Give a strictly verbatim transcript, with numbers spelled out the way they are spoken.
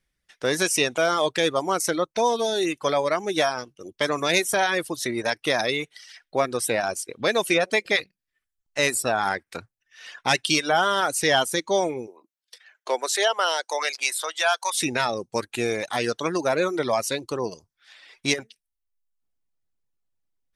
Entonces se sienta, ok, vamos a hacerlo todo y colaboramos ya, pero no es esa efusividad que hay cuando se hace. Bueno, fíjate que, exacto. Aquí la se hace con, ¿cómo se llama? Con el guiso ya cocinado, porque hay otros lugares donde lo hacen crudo. Y en-